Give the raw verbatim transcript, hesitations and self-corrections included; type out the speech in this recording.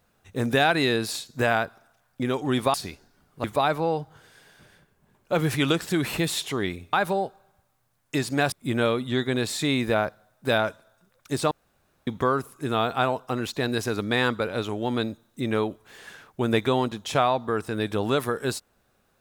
And that is that, you know, revival, revival, if you look through history, revival is messed, you know, you're going to see that, that it's almost birth, you know, I don't understand this as a man, but as a woman, you know, when they go into childbirth and they deliver, it's